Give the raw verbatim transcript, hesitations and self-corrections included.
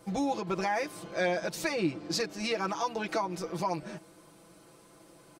boerenbedrijf. Uh, het vee zit hier aan de andere kant van